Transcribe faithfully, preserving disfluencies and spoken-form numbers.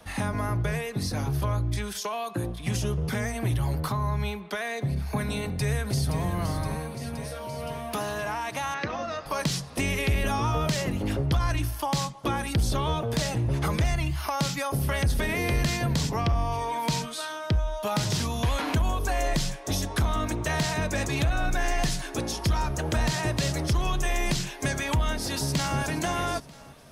Had my babies, I fucked you so good, you should pay me. Don't call me baby when you did me so wrong. But I got all of what you did already. Body for body, so petty. How many of your friends fit in my roles? But you wouldn't know that. You should call me that, baby, a mess. But you dropped the bag, baby, truth is, maybe once just not enough.